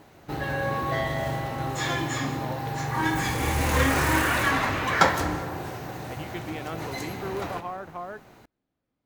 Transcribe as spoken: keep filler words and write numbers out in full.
And you could be an unbeliever with a hard heart,